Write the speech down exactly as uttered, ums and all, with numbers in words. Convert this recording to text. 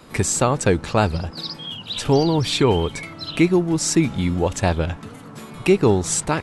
Casato clever. Tall or short, Giggle will suit you whatever. Giggle stack